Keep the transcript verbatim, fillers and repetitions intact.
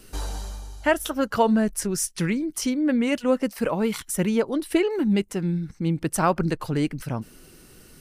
Herzlich willkommen zu Stream Team. Wir schauen für euch Serien und Filme mit dem, meinem bezaubernden Kollegen Frank.